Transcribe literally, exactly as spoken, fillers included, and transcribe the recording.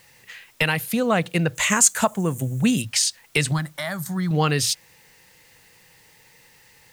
And I feel like in the past couple of weeks is when everyone is